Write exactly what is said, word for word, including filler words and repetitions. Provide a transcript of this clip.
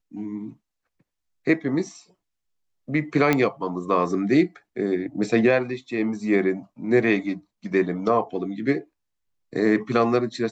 hepimiz bir plan yapmamız lazım deyip e, mesela yerleşeceğimiz yerin nereye gidelim, ne yapalım gibi e, planların içerisinde